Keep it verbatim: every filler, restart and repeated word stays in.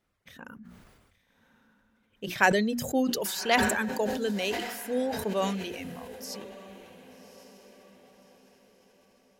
gaan. Ik ga er niet goed of slecht aan koppelen. Nee, ik voel gewoon die emotie.